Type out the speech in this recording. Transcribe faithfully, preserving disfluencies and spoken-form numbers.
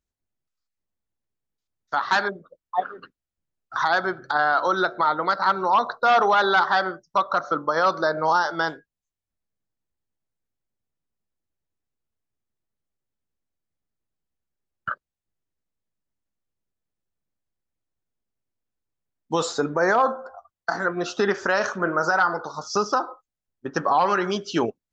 فحابب حابب حابب اقول لك معلومات عنه اكتر، ولا حابب تفكر في البياض لانه امن؟ بص، البياض احنا بنشتري فراخ من مزارع متخصصة، بتبقى عمر مية يوم.